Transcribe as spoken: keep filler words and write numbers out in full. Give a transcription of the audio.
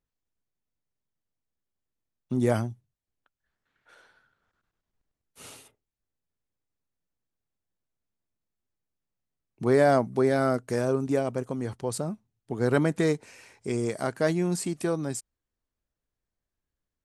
Ya. Voy a, voy a quedar un día a ver con mi esposa, porque realmente eh, acá hay un sitio donde